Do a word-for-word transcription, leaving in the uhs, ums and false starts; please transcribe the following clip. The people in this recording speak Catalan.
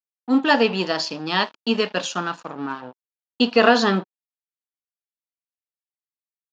un pla de vida assenyat i de persona formal, i que res en